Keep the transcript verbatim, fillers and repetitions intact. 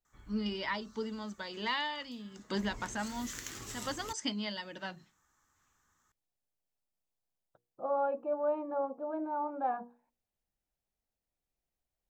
Eh, ahí pudimos bailar y pues la pasamos, la pasamos genial, la verdad. Ay, qué bueno, qué buena onda.